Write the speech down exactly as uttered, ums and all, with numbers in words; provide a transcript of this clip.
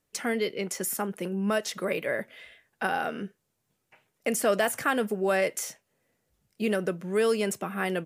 turned it into something much greater. Um, and so that's kind of what, you know, the brilliance behind a